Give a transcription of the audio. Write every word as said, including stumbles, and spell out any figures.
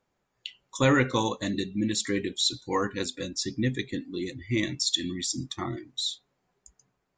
Clerical and administrative support has been significantly enhanced in recent times.